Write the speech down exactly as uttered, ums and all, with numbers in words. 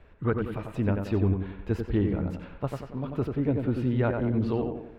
über die Faszination des Pilgerns. Was macht das Pilgern für Sie ja eben so